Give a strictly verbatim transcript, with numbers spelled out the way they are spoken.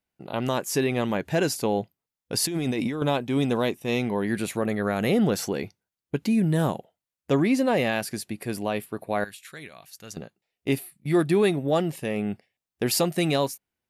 I'm not sitting on my pedestal assuming that you're not doing the right thing or you're just running around aimlessly. But do you know? The reason I ask is because life requires trade-offs, doesn't it? If you're doing one thing, there's something else